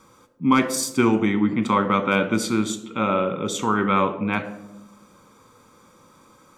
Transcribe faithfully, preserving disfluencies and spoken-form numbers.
Might still be. We can talk about that. This is uh, a story about Nat